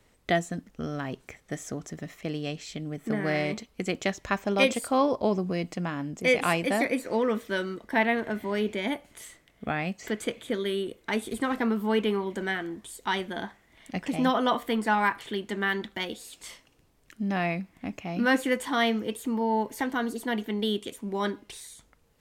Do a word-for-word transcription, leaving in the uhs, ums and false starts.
doesn't like the sort of affiliation with the no. word. Is it just pathological it's, or the word demand? Is it either? It's, it's all of them. I don't avoid it. Right. Particularly, I, it's not like I'm avoiding all demands either. Okay. Because not a lot of things are actually demand-based. No. Okay. Most of the time, it's more, sometimes it's not even needs, it's wants.